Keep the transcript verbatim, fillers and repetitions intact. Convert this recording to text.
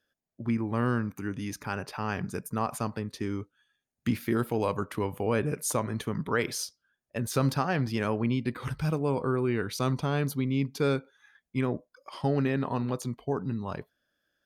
we learn through these kind of times. It's not something to be fearful of or to avoid. It's something to embrace. And sometimes, you know, we need to go to bed a little earlier. Sometimes we need to, you know, hone in on what's important in life.